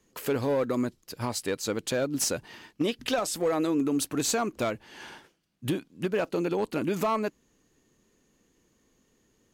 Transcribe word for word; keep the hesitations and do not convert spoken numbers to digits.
förhörd om ett hastighetsöverträdelse. Niklas, våran ungdomsproducent där, du, du berättade under låten, du vann ett